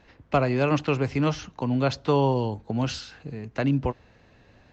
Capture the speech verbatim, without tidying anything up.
para ayudar a nuestros vecinos con un gasto como es eh, tan importante